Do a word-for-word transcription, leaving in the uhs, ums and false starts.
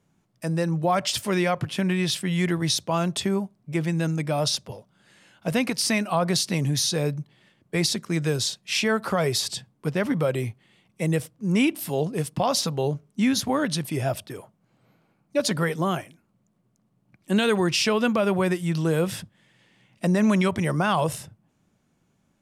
and then watched for the opportunities for you to respond to, giving them the gospel. I think it's Saint Augustine who said basically this: share Christ with everybody, and if needful, if possible, use words if you have to. That's a great line. In other words, show them by the way that you live, and then when you open your mouth,